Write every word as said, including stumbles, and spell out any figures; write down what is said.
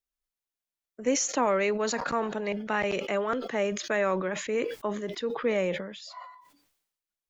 This story was accompanied by a one-page biography of the two creators.